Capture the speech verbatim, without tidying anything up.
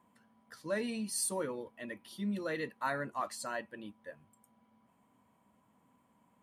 Clayey soil and accumulated iron oxide beneath them.